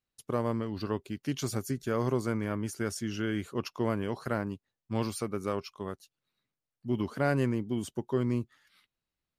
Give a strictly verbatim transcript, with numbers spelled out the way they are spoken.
rozprávame už roky. Tí, čo sa cítia ohrození a myslia si, že ich očkovanie ochráni, môžu sa dať zaočkovať. Budú chránení, budú spokojní.